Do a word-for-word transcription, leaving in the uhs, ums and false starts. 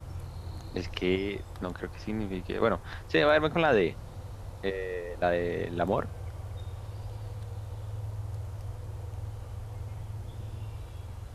Es que no creo que signifique. Bueno, sí, va a irme con la D. Eh, la del amor.